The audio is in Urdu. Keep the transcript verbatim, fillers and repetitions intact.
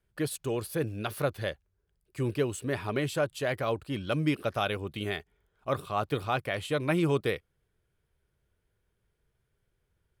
کہ اسٹور سے نفرت ہے کیونکہ اس میں ہمیشہ چیک آؤٹ کی لمبی قطاریں ہوتی ہیں اور خاطر خواہ کیشیئر نہیں ہوتے۔